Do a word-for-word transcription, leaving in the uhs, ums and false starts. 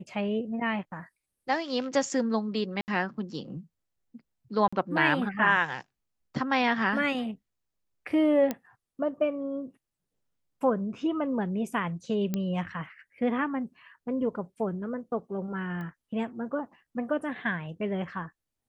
ใช้ไม่ได้ค่ะ แล้วอย่างนี้มันจะซึมลงดินไหมคะ คุณหญิง รวมกับไม่น้ำข้างค่ะ ล่างอ่ะทำไมอะคะไม่คือมันเป็นฝนที่มันเหมือนมีสารเคมีอะค่ะคือถ้ามันมันอยู่กับฝนแล้วมันตกลงมาทีเนี้ยมันก็มันก็จะหายไปเลยค่ะ